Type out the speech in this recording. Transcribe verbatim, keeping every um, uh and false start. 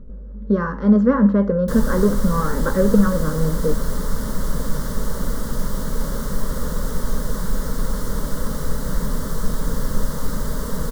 Yeah, and it's very unfair to me because I look small, right? But everything else around me is big.